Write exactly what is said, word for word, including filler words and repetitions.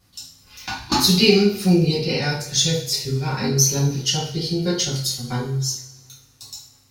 Zudem fungierte er als Geschäftsführer eines landwirtschaftlichen Wirtschaftsverbandes.